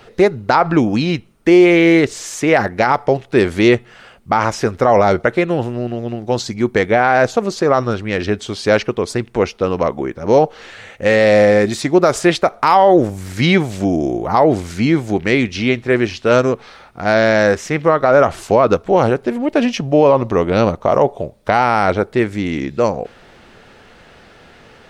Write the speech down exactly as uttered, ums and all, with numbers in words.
T W I T C H ponto T V barra Central Lab. Pra quem não, não, não conseguiu pegar, é só você ir lá nas minhas redes sociais que eu tô sempre postando o bagulho, tá bom? É, de segunda a sexta, ao vivo, ao vivo, meio-dia, entrevistando é, sempre uma galera foda. Porra, já teve muita gente boa lá no programa, Carol Conká, já teve... Não,